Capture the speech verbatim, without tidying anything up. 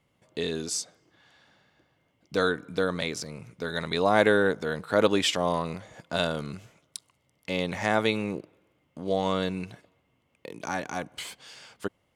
is they're they're amazing. They're going to be lighter. They're incredibly strong. Um, and having one, I, I for